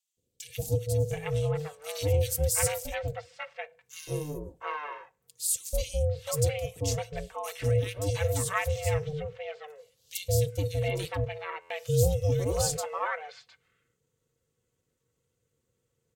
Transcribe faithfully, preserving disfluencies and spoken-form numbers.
Everyone is specific. Sufi, Sufi, the poetry, and the idea of Sufism being something that makes Muslim artists